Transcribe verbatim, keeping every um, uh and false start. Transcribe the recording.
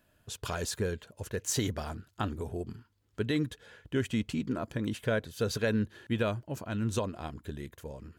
Das Preisgeld auf der C-Bahn angehoben. Bedingt durch die Tidenabhängigkeit ist das Rennen wieder auf einen Sonnabend gelegt worden.